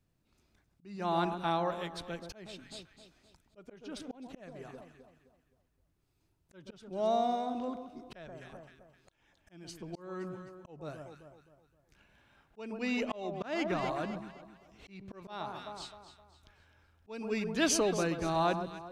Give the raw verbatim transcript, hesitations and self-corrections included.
beyond our expectations. But there's just one caveat. There's just one little caveat, and it's the word obey. When we obey God, He provides. When we disobey God,